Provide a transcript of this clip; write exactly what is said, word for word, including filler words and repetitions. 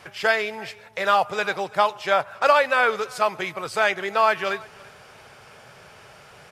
change in our political culture. And I know that some people are saying to me, Nigel, it's